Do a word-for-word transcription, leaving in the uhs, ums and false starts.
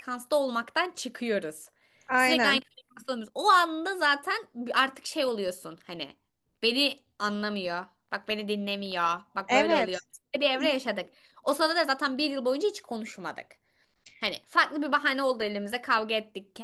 frekansta olmaktan çıkıyoruz. Sürekli aynı Aynen. frekansta olmuyoruz. O anda zaten artık şey oluyorsun hani beni anlamıyor. Bak beni dinlemiyor. Bak böyle oluyor. Evet. Bir evre yaşadık. O sırada da zaten bir yıl boyunca hiç konuşmadık. Hani farklı bir bahane oldu elimize, kavga ettik.